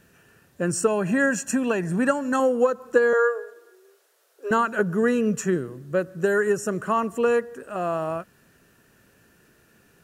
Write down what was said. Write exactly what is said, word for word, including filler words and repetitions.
And so here's two ladies. We don't know what they're not agreeing to, but there is some conflict. Uh,